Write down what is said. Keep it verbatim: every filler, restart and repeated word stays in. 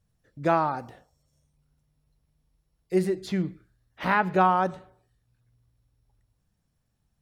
God? Is it to have God?